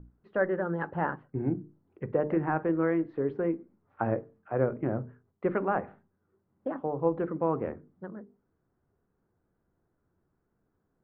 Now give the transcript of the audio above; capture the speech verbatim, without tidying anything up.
started on that path. Mm-hmm. If that didn't happen, Lorraine, seriously, I, I don't, you know, different life. Yeah. Whole, whole different ballgame.